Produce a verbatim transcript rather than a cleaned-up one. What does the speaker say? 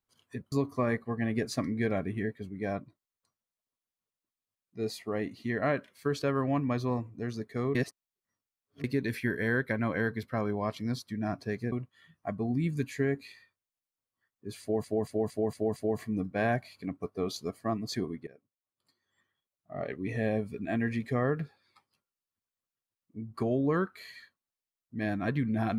it looks like we're going to get something good out of here because we got this right here. All right, first ever one. Might as well. There's the code. Yes. Take it if you're Eric. I know Eric is probably watching this. Do not take it. I believe the trick is four, four, four, four, four, four from the back. Gonna put those to the front. Let's see what we get. All right, we have an energy card. Golurk. Man, I do not